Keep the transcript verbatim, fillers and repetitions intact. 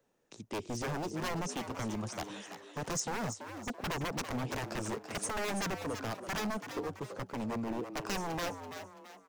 聞いて非常に羨ましいと感じました。私は心も元も開かず、いつの間にどころかパラマックオプ深くに眠る赤字の